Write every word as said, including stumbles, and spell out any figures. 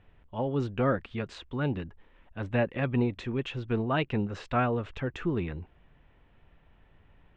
All was dark yet splendid, as that ebony to which has been likened the style of Tertullian.